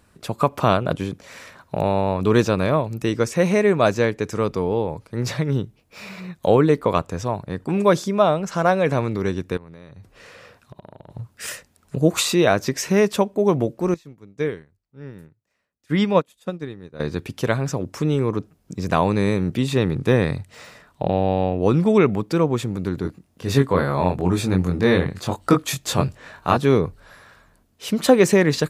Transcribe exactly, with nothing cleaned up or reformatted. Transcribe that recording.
적합한 아주 어, 노래잖아요. 근데 이거 새해를 맞이할 때 들어도 굉장히 어울릴 것 같아서 예, 꿈과 희망, 사랑을 담은 노래이기 때문에 어, 혹시 아직 새해 첫 곡을 못 고르신 분들 음, 드리머 추천드립니다. 이제 비키라 항상 오프닝으로 이제 나오는 비지엠인데 어, 원곡을 못 들어보신 분들도 계실 거예요. 모르시는 분들 적극 추천. 아주 힘차게 새해를 시작